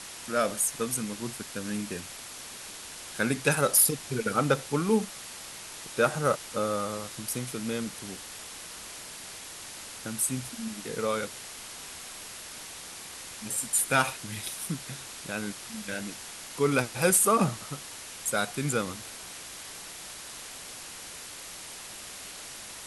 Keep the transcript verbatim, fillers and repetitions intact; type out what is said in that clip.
لا بس ببذل مجهود في التمرين جامد. خليك تحرق السكر اللي عندك كله، وتحرق آه خمسين في المية من الدهون. خمسين في المية ايه رأيك؟ بس تستحمل. يعني يعني كل حصة ساعتين زمن.